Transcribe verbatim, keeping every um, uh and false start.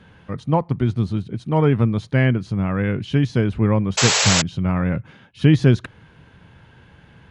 It's not the businesses. It's not even the standard scenario. She says we're on the step change scenario. She says